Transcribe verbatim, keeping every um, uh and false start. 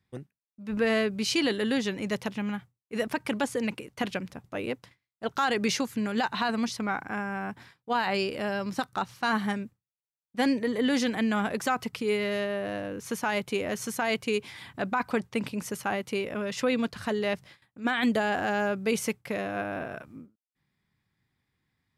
بيشيل الإلوجن إذا ترجمناه. إذا فكر بس إنك ترجمته، طيب القارئ بيشوف إنه لا هذا مجتمع آه واعي آه مثقف فاهم، then الإلوجن إنه exotic society society backward thinking society شوي متخلف، ما عنده basic